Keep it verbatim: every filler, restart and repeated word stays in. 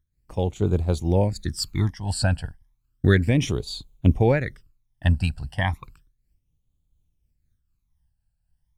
culture that has lost its spiritual center. We're adventurous and poetic and deeply Catholic.